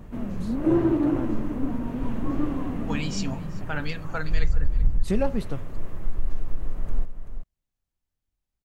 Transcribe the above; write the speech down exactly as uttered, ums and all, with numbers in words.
Buenísimo. Para mí el mejor anime de la historia. ¿Sí lo has visto?